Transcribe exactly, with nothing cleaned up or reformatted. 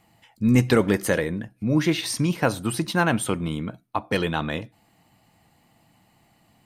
Nitroglycerin můžeš smíchat s dusičnanem sodným a pilinami